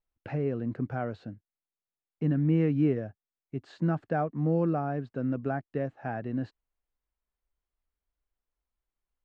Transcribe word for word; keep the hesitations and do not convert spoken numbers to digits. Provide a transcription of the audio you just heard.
pale in comparison. In a mere year, it snuffed out more lives than the Black Death had in a